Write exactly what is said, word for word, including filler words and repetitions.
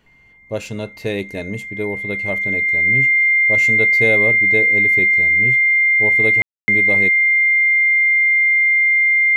Başına T eklenmiş. Bir de ortadaki harften eklenmiş. Başında T var. Bir de elif eklenmiş. Ortadaki harften bir daha eklenmiş.